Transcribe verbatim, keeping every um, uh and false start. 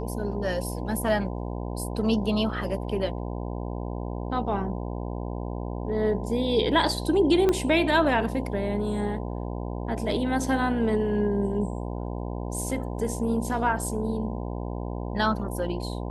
توصل مثلا ستمية جنيه وحاجات كده. طبعا. آه، دي لا ستمية جنيه مش بعيد قوي على فكرة يعني. آه، هتلاقيه مثلا من ست سنين سبع سنين. لا ما تهزريش.